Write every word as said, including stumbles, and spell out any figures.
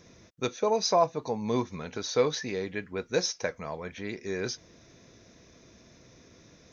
The philosophical movement associated with this technology is